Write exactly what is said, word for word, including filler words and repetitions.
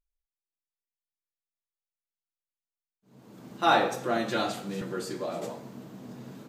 Hi, it's Brian Johnson from the University of Iowa.